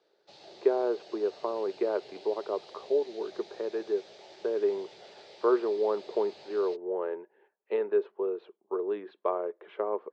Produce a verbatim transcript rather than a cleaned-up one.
Guys, we have finally got the Black Ops Cold War competitive settings version one point oh one, and this was released by Kashav